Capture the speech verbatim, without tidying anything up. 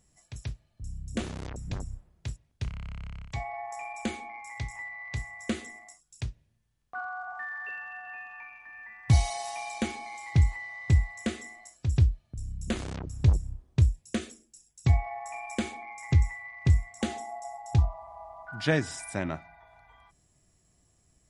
Jazz scena.